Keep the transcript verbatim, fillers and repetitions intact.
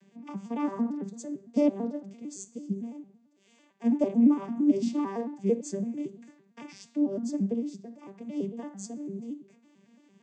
Frau zum Gerald Christine, an der Mann mich halt wird zum Mick, ein Stuhl zum Richter, der Greta zum Nick.